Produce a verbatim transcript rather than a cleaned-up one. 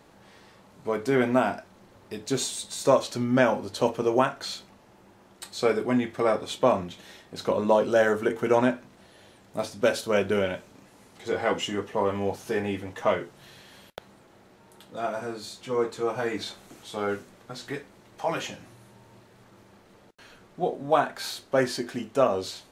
By doing that, it just starts to melt the top of the wax, so that when you pull out the sponge, it's got a light layer of liquid on it. That's the best way of doing it, because it helps you apply a more thin, even coat. That has dried to a haze, so let's get polishing. What wax basically does